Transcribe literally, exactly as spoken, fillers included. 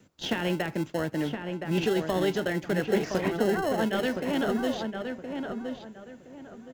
chatting back and forth and chatting back usually follow each other on Twitter pretty quickly. Oh, another fan of the another fan of the another fan of the